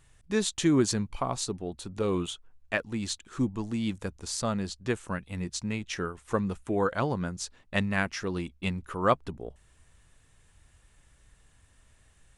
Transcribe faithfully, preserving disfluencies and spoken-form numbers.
This too is impossible to those, at least, who believe that the sun is different in its nature from the four elements and naturally incorruptible.